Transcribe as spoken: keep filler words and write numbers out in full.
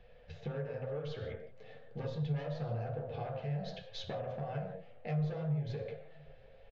third anniversary. Listen to us on Apple Podcast, Spotify, Amazon Music.